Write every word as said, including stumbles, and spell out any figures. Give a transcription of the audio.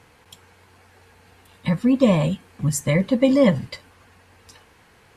Every day was there to be lived.